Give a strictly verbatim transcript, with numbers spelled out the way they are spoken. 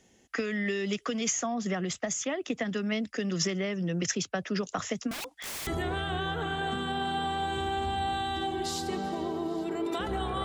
que le, les connaissances vers le spatial, qui est un domaine que nos élèves ne maîtrisent pas toujours parfaitement.